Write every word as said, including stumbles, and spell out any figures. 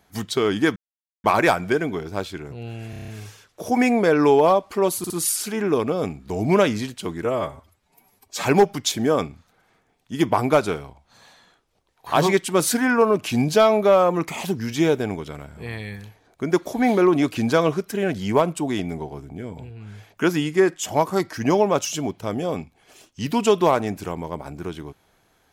붙여요. 이게 말이 안 되는 거예요, 사실은. 음... 코믹 멜로와 플러스 스릴러는 너무나 이질적이라 잘못 붙이면 이게 망가져요. 그럼... 아시겠지만 스릴러는 긴장감을 계속 유지해야 되는 거잖아요. 예. 근데 코믹 멜로는 이거 긴장을 흐트리는 이완 쪽에 있는 거거든요. 음. 그래서 이게 정확하게 균형을 맞추지 못하면 이도저도 아닌 드라마가 만들어지거든요.